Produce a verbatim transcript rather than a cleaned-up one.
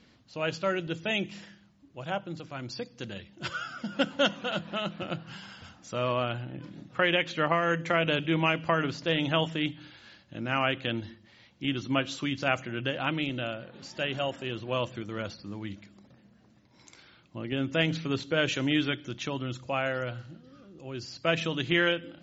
So I started to think, what happens if I'm sick today? So I uh, prayed extra hard, tried to do my part of staying healthy, and now I can eat as much sweets after today. I mean, uh, stay healthy as well through the rest of the week. Well, again, thanks for the special music, the children's choir. Uh, always special to hear it.